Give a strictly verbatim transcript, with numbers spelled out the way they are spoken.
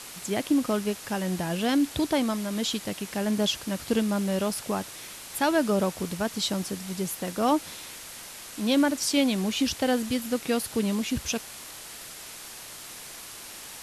z jakimkolwiek kalendarzem. Tutaj mam na myśli taki kalendarz, na którym mamy rozkład całego roku dwa tysiące dwudziestego. Nie martw się, nie musisz teraz biec do kiosku, nie musisz przekonać